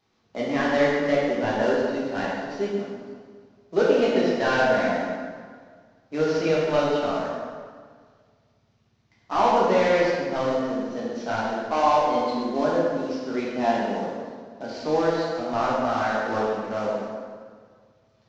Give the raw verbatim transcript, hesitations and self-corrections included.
and how they're connected by those two types of sequence. Looking at this diagram, you'll see a flow chart. All the various components of the synthesizer fall into one of these three categories: a source, a modifier, or a controller.